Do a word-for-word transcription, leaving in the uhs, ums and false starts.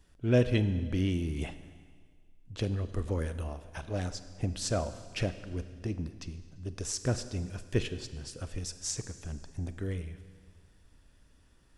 Let him be. General Pervoyedov at last himself checked with dignity the disgusting officiousness of his sycophant in the grave.